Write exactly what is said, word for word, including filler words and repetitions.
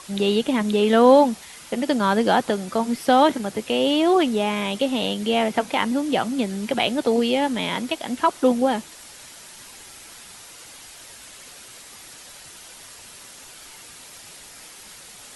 gì với cái hầm gì luôn. Cái đó tôi ngồi tôi gõ từng con số, xong rồi tôi kéo dài cái hàng ra, rồi xong cái ảnh hướng dẫn nhìn cái bảng của tôi á, mà ảnh chắc ảnh khóc luôn quá.